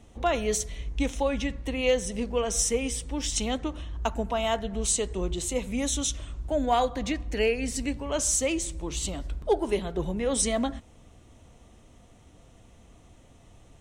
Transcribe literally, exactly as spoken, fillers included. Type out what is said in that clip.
país, que foi de treze vírgula seis por cento, acompanhado do setor de serviços, com alta de três vírgula seis por cento. O governador Romeu Zema